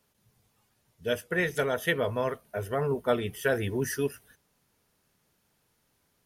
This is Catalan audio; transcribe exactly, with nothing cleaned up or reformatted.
Després de la seva mort es van localitzar dibuixos